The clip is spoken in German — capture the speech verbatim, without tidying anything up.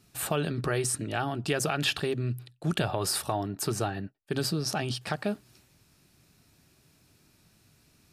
voll embracen, ja, und die also anstreben, gute Hausfrauen zu sein. Findest du das eigentlich kacke?